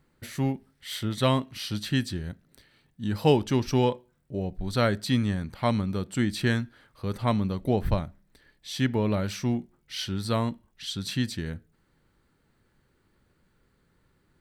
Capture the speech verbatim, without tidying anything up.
书十章十七节，以后就说，我不再纪念他们的罪愆和他们的过犯。希伯来书十章十七节。